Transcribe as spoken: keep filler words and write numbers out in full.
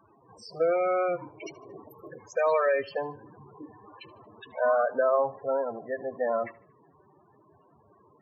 Smooth acceleration. Uh, no, I'm getting it down.